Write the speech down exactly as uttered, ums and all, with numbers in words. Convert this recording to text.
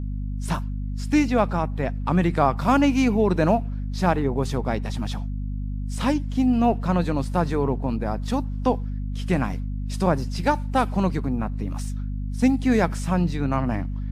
さあ、ステージは変わってアメリカカーネギーホールでのシャーリーをご紹介いたしましょう。最近の彼女のスタジオ録音ではちょっと聞けない、一味違ったこの曲になっています。せんきゅうひゃくさんじゅうななねん